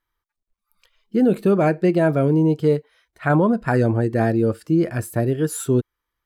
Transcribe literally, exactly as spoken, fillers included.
یه نکته رو باید بگم و اون اینه که تمام پیام‌های دریافتی از طریق صوت